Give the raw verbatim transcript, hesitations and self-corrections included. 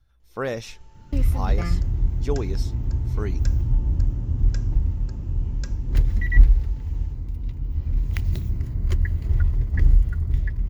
Fresh, pious, joyous, free.